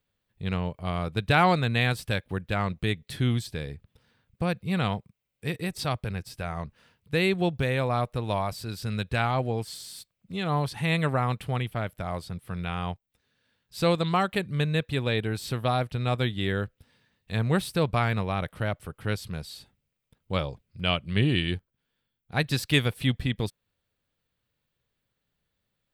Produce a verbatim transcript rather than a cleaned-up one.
You know, uh, the Dow and the NASDAQ were down big Tuesday, but, you know, it, it's up and it's down. They will bail out the losses, and the Dow will, you know, hang around twenty-five thousand for now. So the market manipulators survived another year, and we're still buying a lot of crap for Christmas. Well, not me. I just give a few people